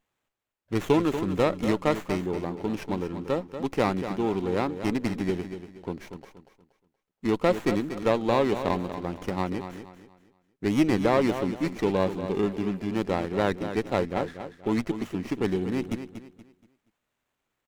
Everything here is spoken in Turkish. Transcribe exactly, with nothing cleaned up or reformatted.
Ve sonrasında Iokaste ile olan konuşmalarında bu kehaneti doğrulayan yeni bilgileri konuştuk. Iokaste'nin Kral Laios'a anlatılan kehanet ve yine Laios'un üç yol ağzında öldürüldüğüne dair verdiği detaylar Oidipus'un şüphelerini